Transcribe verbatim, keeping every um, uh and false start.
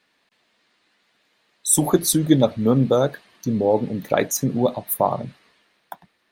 Suche Züge nach Nürnberg, die morgen um dreizehn Uhr abfahren.